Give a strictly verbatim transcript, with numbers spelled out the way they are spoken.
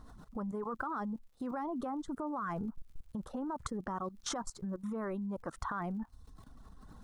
When they were gone, he ran again to the lime, and came up to the battle just in the very nick of time.